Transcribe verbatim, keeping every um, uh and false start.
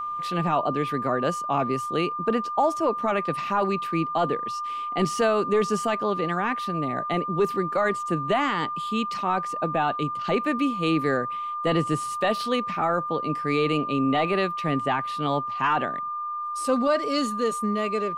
of how others regard us, obviously, but it's also a product of how we treat others. And so there's a cycle of interaction there. And with regards to that, he talks about a type of behavior that is especially powerful in creating a negative transactional pattern. So what is this negative